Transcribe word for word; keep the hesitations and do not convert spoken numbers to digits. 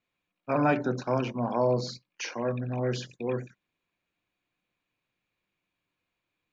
Unlike the Taj Mahal's Charminar's fourth